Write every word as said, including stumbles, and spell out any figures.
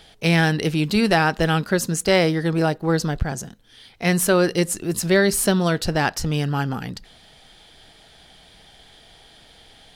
And if you do that, then on Christmas Day, you're going to be like, where's my present? And so it's it's very similar to that to me in my mind.